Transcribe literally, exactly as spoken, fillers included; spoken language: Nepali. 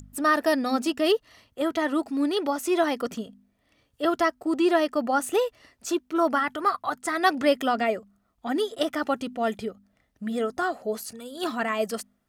राजमार्ग नजिकै एउटा रुखमुनि बसिरहेको थिएँ, एउटा कुदिरहेको बसले चिप्लो बाटोमा अचानक ब्रेक लगायो अनि एकापट्टि पल्ट्यो। मेरो त होस नै हराएजस्तो।